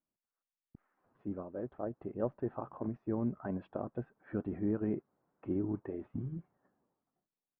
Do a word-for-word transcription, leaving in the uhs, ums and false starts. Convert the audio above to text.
Sie war weltweit die erste Fachkommission eines Staates für die höhere Geodäsie.